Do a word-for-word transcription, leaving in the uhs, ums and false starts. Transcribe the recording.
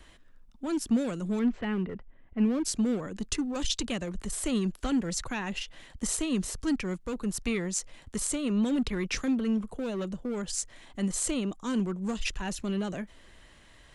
Once more the horn sounded, and once more the two rushed together with the same thunderous crash, the same splinter of broken spears, the same momentary trembling recoil of the horse, and the same onward rush past one another.